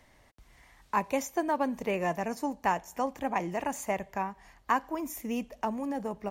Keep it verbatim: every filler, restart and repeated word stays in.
Aquesta nova entrega de resultats del treball de recerca ha coincidit amb una doble